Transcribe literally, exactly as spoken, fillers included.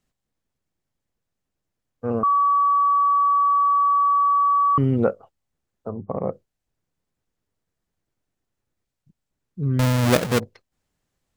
مم. مم، لا. طب- مم، لا برضه.